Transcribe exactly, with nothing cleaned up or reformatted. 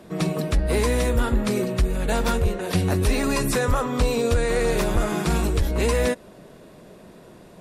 Hey mami, adabangina. Ati wite mami we.